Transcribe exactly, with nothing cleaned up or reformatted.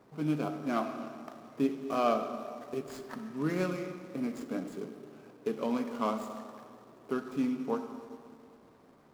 Open it up. Now, the, uh, it's really inexpensive. It only costs thirteen, fourteen,